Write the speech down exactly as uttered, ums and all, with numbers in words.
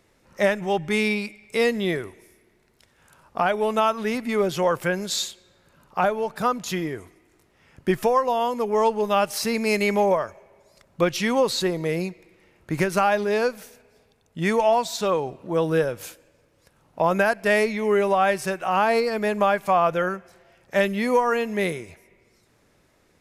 and will be in you. I will not leave you as orphans. I will come to you. Before long, the world will not see me anymore, but you will see me. Because I live, you also will live. On that day, you will realize that I am in my Father, and you are in me,